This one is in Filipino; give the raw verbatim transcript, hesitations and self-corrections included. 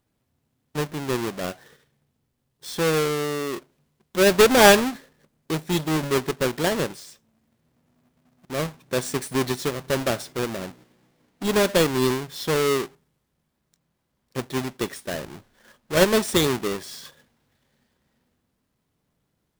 Naintindihan niyo ba? So, pwede man if you do multiple clients. No? Tapos six digits yung katumbas per month. You know what I mean? So, it really takes time. Why am I saying this?